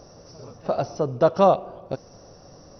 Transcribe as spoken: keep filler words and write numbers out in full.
فالصدقاء